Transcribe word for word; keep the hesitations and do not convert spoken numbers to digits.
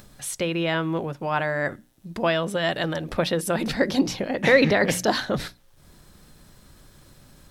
stadium with water, boils it, and then pushes Zoidberg into it. Very dark stuff.